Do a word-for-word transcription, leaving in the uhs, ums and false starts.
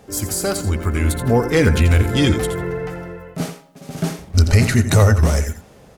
successfully produced more energy than it used. The Patriot Card Writer.